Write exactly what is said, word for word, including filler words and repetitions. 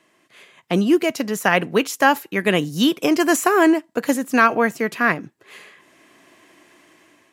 And you get to decide which stuff you're going to yeet into the sun because it's not worth your time.